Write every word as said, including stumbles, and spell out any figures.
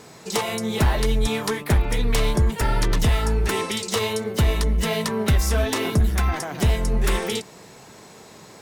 День я ленивый, как пельмень. День, дриби, день, день, день, мне все лень. День, дриби.